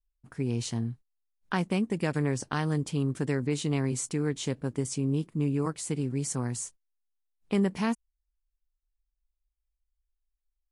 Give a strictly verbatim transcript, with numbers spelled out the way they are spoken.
creation. I thank the Governor's Island team for their visionary stewardship of this unique New York City resource. In the past